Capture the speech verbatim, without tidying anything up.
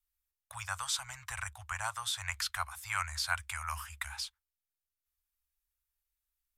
cuidadosamente recuperados en excavaciones arqueológicas.